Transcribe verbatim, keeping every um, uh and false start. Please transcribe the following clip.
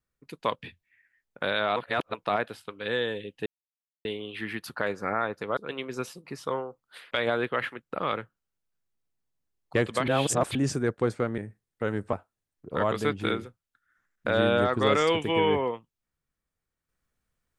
Muito top. É, a Attack on Titans também, tem, tem Jujutsu Kaisen, tem vários animes assim que são pegadas que eu acho muito da hora. Quero Curto que tu me dê uma bastante. lista depois pra mim, pra mim, pá. Ah, com Ordem de, certeza. É, de, de agora episódios que eu eu tenho que ver. vou.